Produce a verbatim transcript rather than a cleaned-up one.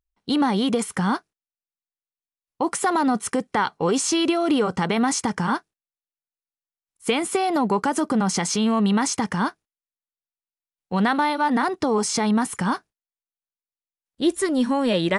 今いいですか？奥様の作ったおいしい料理を食べましたか？先生のご家族の写真を見ましたか？お名前は何とおっしゃいますか？いつ日本へいら